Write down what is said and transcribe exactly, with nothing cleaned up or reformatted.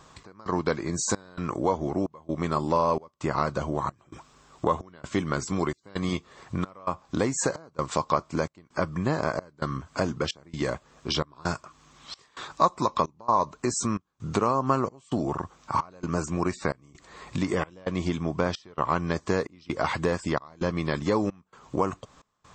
تمرد الإنسان وهروبه من الله وابتعاده عنه. وهنا في المزمور الثاني نرى ليس آدم فقط لكن أبناء آدم البشرية جمعاء. أطلق البعض اسم دراما العصور على المزمور الثاني لإعلانه المباشر عن نتائج أحداث عالمنا اليوم والقوة